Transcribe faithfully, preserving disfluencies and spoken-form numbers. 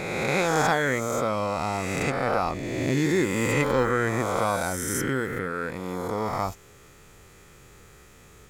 hiring, so um, um, you take over his job as spirit bearer, and you go off.